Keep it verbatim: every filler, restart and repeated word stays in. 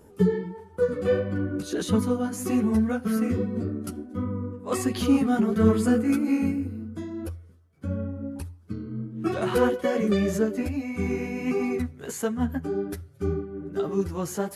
چشاتو بستی روم رفتی، واسه کی منو دور زدی؟ به هر دری میزدی مثل من نبود واسه